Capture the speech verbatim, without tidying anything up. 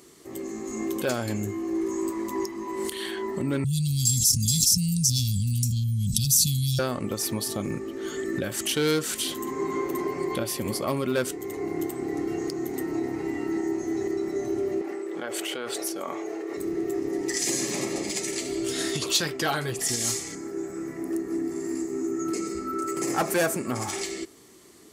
Dahin. Und dann hier nochmal hexen, hexen. So, und dann brauchen wir das hier wieder. Ja, und das muss dann Left Shift. Das hier muss auch mit Left. Left Shift, so. Ich check gar nichts mehr. Abwerfen, oh.